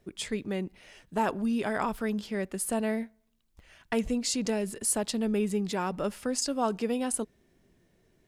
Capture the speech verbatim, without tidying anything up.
treatment that we are offering here at the center. I think she does such an amazing job of, first of all, giving us a